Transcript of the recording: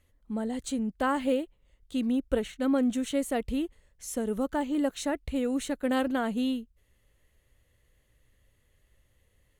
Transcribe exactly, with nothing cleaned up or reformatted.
मला चिंता आहे की मी प्रश्नमंजुषेसाठी सर्व काही लक्षात ठेवू शकणार नाही.